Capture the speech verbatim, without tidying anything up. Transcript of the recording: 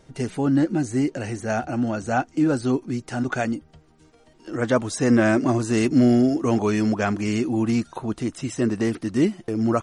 telefone maze araheza aramubaza ibibazo bitandukanye. Rajab Hussein, mwahoze murongoye umugambwe uri ku butegetsi C N D D F D D,